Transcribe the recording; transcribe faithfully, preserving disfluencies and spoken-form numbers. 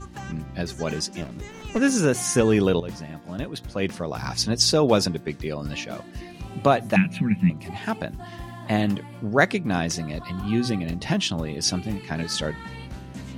as what is in. Well, this is a silly little example, and it was played for laughs, and it so wasn't a big deal in the show. But that sort of thing can happen. And recognizing it and using it intentionally is something that kind of started